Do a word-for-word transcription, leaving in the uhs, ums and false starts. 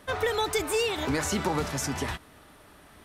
Simplement te dire. Merci pour votre soutien.